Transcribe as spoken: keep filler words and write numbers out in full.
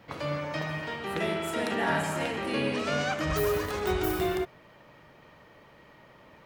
Fritz in der City.